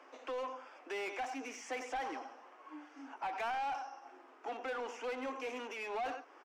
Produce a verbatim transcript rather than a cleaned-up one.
de casi dieciséis años. Acá cumplen un sueño que es individual,